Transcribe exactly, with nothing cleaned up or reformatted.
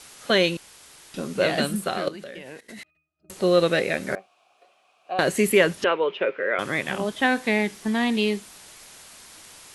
playing of yes, themselves. Really just a little bit younger. Uh, Cece has double choker on right now. Double choker. It's the nineties.